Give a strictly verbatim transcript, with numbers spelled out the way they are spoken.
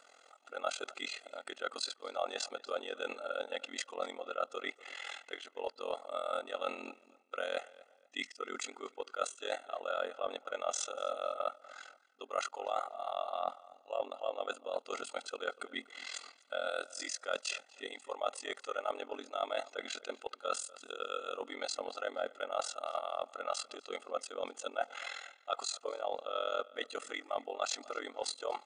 pre nás všetkých, keďže ako si spomínal, nie sme tu ani jeden nejaký vyškolení moderátori, takže bolo to nielen pre tých, ktorí účinkujú v podcaste, ale aj hlavne pre nás dobrá škola a hlavná, hlavná vec bola to, že sme chceli akoby získať tie informácie, ktoré nám neboli známe, takže ten podcast robíme samozrejme aj pre nás a pre nás sú tieto informácie veľmi cenné. Ako si spomínal, Peťo Friedman bol našim prvým hosťom